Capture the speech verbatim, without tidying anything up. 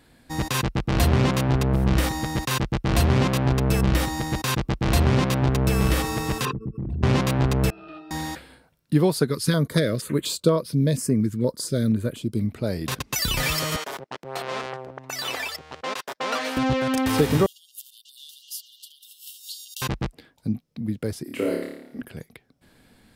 You've also got sound chaos, which starts messing with what sound is actually being played. So you can draw, and we basically drag and click.